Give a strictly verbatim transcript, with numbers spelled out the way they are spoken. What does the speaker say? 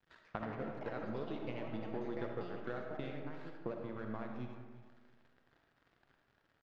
I'm your host, Adam Wilby, and before we jump over DraftKings, let me remind you